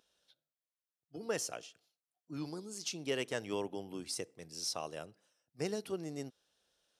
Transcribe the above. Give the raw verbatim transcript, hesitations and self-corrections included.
Bu mesaj, uyumanız için gereken yorgunluğu hissetmenizi sağlayan, melatoninin